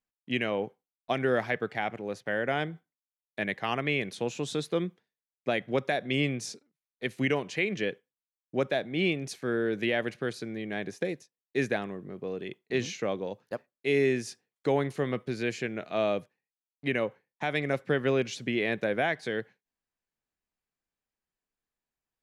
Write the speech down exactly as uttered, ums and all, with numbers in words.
you know, under a hyper-capitalist paradigm and economy and social system, like what that means if we don't change it, what that means for the average person in the United States is downward mobility, is mm-hmm. struggle, yep. is going from a position of, you know, having enough privilege to be anti-vaxxer